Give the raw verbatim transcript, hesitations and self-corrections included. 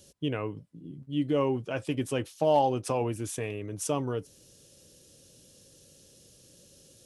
you know, you go, I think it's like fall, it's always the same. And summer, it's